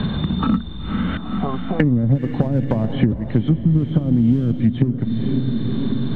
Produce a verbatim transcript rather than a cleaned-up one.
I have a quiet box here because this is the time of year if you take